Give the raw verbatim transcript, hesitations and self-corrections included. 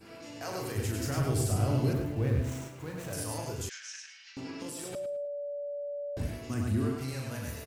Elevate your travel style with Quint. Quint has all the like European linen,